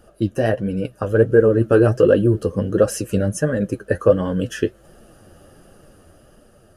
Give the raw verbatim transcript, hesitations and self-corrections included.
I Termini avrebbero ripagato l'aiuto con grossi finanziamenti economici.